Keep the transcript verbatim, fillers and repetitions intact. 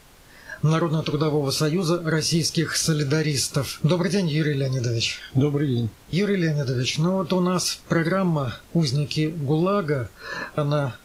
Народно-трудового союза российских солидаристов. Добрый день, Юрий Леонидович. Добрый день. Юрий Леонидович, ну вот у нас программа «Узники ГУЛАГа», она